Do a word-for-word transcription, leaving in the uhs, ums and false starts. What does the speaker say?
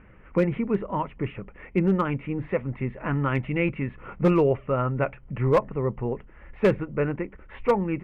When he was Archbishop in the nineteen seventies and nineteen eighties, the law firm that drew up the report says that Benedict strongly